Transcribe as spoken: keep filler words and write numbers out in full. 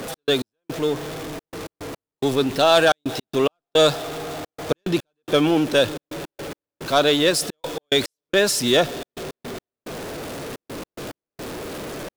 de exemplu, cuvântarea intitulată Predica de pe munte, care este o expresie